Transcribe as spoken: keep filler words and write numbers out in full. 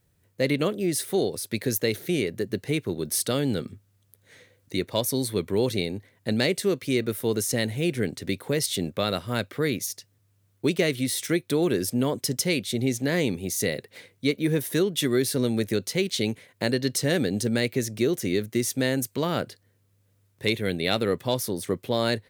They did not use force because they feared that the people would stone them. The apostles were brought in and made to appear before the Sanhedrin to be questioned by the high priest. "We gave you strict orders not to teach in his name," he said, "yet you have filled Jerusalem with your teaching and are determined to make us guilty of this man's blood." Peter and the other apostles replied,